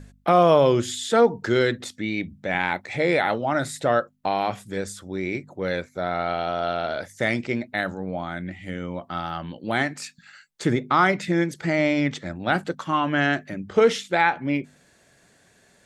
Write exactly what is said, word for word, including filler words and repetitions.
Oh, so good to be back. Hey, I want to start off this week with uh, thanking everyone who um, went to the iTunes page and left a comment and pushed that me